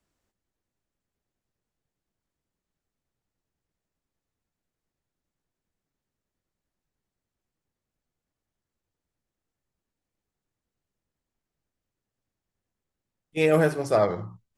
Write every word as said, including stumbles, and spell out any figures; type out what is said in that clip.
Quem é o responsável?